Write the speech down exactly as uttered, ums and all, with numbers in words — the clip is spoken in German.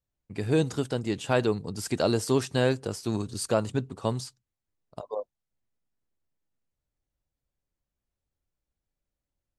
Gehirn trifft dann die Entscheidung und es geht alles so schnell, dass du das gar nicht mitbekommst. Aber